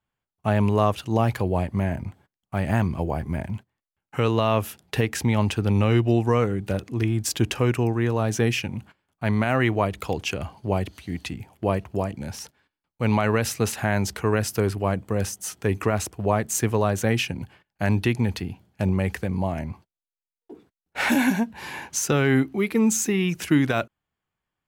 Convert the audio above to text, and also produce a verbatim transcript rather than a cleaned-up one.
I am loved like a white man. I am a white man. Her love takes me onto the noble road that leads to total realization. I marry white culture, white beauty, white whiteness. When my restless hands caress those white breasts, they grasp white civilization and dignity and make them mine. So we can see through that